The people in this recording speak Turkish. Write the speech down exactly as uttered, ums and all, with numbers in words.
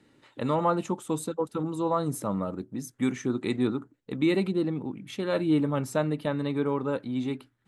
E normalde çok sosyal ortamımız olan insanlardık biz. Görüşüyorduk, ediyorduk. E bir yere gidelim, bir şeyler yiyelim. Hani sen de kendine göre orada yiyecek